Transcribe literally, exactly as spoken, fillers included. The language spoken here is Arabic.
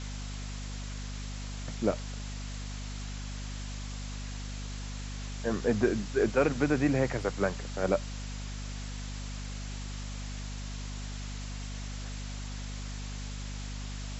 لا. أم، الد- الد- الدار البيضاء دي اللي هي كازابلانكا، فلا.